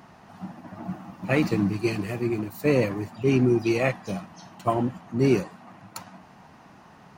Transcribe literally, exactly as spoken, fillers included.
Peyton began having an affair with B-movie actor Tom Neal.